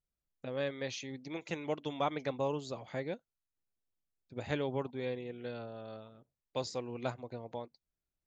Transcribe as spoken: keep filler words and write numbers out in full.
تمام ماشي، دي ممكن برضو بعمل جنبها رز او حاجه، تبقى حلوه برضو يعني، البصل واللحمه كده مع بعض.